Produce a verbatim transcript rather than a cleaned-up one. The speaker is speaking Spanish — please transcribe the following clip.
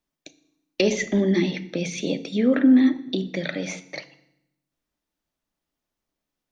Es una especie diurna y terrestre.